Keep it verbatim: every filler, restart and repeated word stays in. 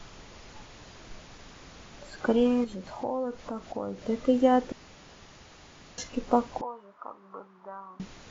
Скрежет, холод такой. Это я по коже как бы, да.